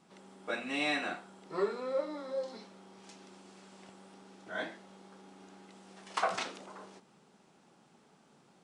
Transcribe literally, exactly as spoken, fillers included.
banana. Right?